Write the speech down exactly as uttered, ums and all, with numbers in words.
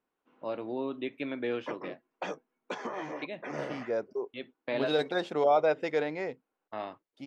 और वो देख के मैं बेहोश हो गया। ठीक है ठीक है, तो ये पहला मुझे लगता है शुरुआत ऐसे करेंगे हाँ कि